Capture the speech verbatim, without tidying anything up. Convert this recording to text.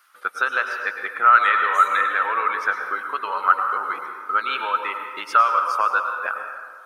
sellest, et ekraani edu on neile olulisem kui koduomanike huvid, aga niimoodi ei saavat saadet teha.